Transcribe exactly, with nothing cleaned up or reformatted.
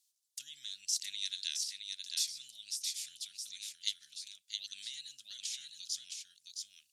Three men standing at a desk. Standing at a desk. The two in long sleeve shirts are filling out papers, while the man in the red shirt looks on.